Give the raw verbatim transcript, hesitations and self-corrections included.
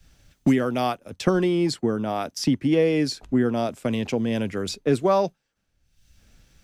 We are not attorneys. We're not C P As. We are not financial managers as well.